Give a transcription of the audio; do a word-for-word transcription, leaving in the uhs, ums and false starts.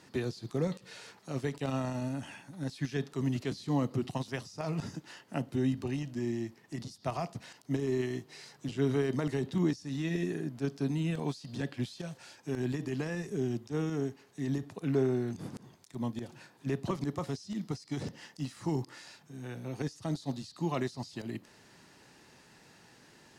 à ce colloque, avec un, un sujet de communication un peu transversal, un peu hybride et, et disparate. Mais je vais malgré tout essayer de tenir aussi bien que Lucia euh, les délais euh, de... Et les, le, comment dire, l'épreuve n'est pas facile parce qu'il faut euh, restreindre son discours à l'essentiel.